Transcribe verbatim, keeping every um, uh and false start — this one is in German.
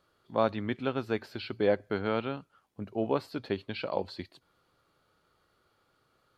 war die mittlere sächsische Bergbehörde und oberste technische Aufsichtsbehörde.